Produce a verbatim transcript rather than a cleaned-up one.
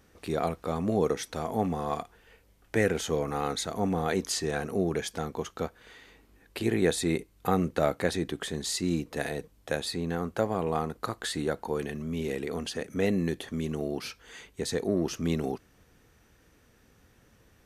alkaa muodostaa omaa persoonaansa, omaa itseään uudestaan, koska kirjasi antaa käsityksen siitä, että siinä on tavallaan kaksijakoinen mieli. On se mennyt minuus ja se uusi minuus.